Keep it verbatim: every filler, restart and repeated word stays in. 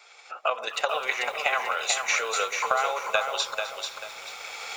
of the television cameras showed a crowd that was that was